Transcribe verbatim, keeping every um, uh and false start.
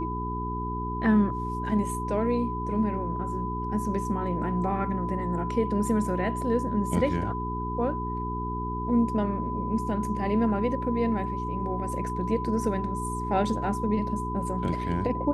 ähm, eine Story drumherum. Also, also du bist mal in einem Wagen und in einer Rakete. Du musst immer so Rätsel lösen und es ist okay. recht anspruchsvoll. Und man muss dann zum Teil immer mal wieder probieren, weil vielleicht irgendwo was explodiert oder so, wenn du was Falsches ausprobiert hast. Also okay. der